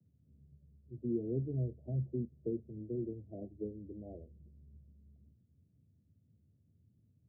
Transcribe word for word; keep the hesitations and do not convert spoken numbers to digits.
The original concrete station building has been demolished.